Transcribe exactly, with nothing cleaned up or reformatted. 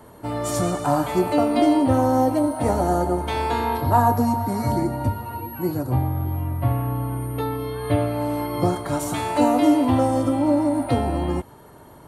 Sa aking panglinayang piano, lado'y pilit nilaro. Baka sakaling mayroong